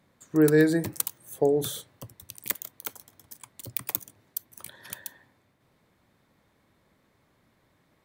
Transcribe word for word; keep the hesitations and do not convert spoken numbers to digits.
It's really easy. False.